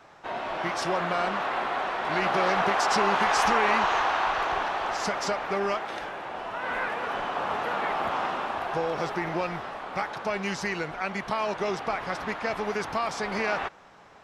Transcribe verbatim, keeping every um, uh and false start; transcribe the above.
Beats one man. Lee Byrne beats two, beats three. Sets up the ruck. Ball has been won back by New Zealand. Andy Powell goes back, has to be careful with his passing here.